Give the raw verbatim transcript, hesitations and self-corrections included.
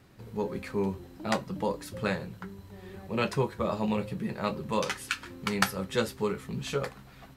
what we call out-the-box playing. When I talk about a harmonica being out the box, it means I've just bought it from the shop.